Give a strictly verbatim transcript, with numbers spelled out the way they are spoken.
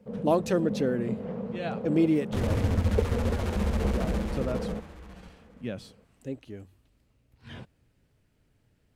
Long-term maturity. Yeah. Immediate joy. So that's, yes. Thank you.